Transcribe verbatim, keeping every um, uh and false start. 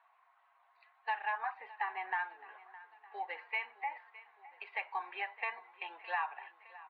Las ramas están en ángulo, pubescentes y se convierten en glabras.